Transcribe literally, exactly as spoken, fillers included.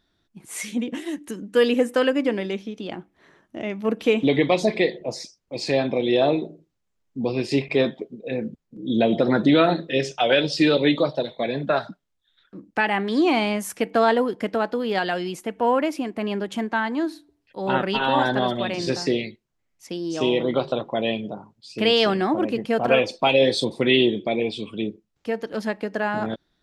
¿En serio? Tú, tú eliges todo lo que yo no elegiría. Eh, ¿por Lo qué? que pasa es que, o, s- o sea, en realidad vos decís que eh, la alternativa es haber sido rico hasta los cuarenta. Para mí es que toda, lo- que toda tu vida la viviste pobre, sin- teniendo ochenta años, o Ah, rico ah, hasta los no, no, entonces cuarenta. sí, Sí, sí, rico obvio. hasta los cuarenta. Sí, Creo, sí, ¿no? para Porque que qué pare, otro, pare de sufrir, pare de sufrir. qué otro, o sea, qué otra